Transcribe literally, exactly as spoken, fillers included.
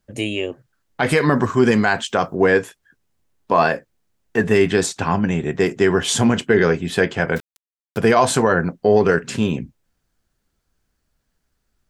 D U. I can't remember who they matched up with, but they just dominated. They they were so much bigger, like you said, Kevin. But they also were an older team.